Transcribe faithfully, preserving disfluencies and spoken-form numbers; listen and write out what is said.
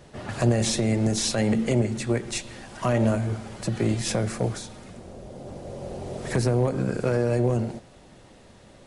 And they're seeing this same image, which I know to be so false. Because they, they, they weren't.